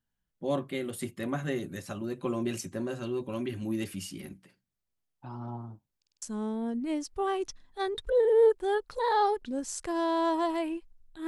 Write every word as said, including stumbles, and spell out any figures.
porque los sistemas de, de salud de Colombia, el sistema de salud de Colombia es muy deficiente. Ah, Sun is bright and blue the cloudless sky.